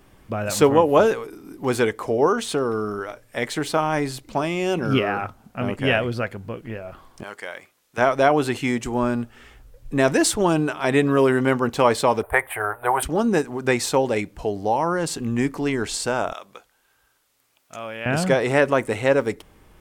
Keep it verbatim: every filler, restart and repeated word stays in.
buy that. So one what was was it? A course or exercise plan? Or yeah, I mean, okay. yeah, it was like a book. Yeah. Okay, that that was a huge one. Now this one I didn't really remember until I saw the picture. There was one that they sold a Polaris nuclear sub. Oh yeah. It's got it had like the head of a